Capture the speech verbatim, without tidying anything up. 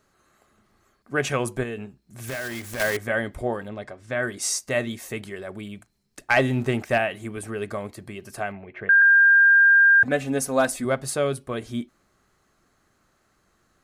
Rich Hill's been very, very, very important and like a very steady figure that we, I didn't think that he was really going to be at the time when we traded. I mentioned this in the last few episodes, but he